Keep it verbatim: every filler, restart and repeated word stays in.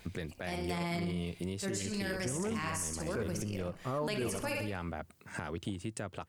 เปลี่ยนแปลงเยอะมี initiative ใหม่ๆเกิดขึ้นเยอะเขาพยายามแบบหาวิธีที่จะผลัก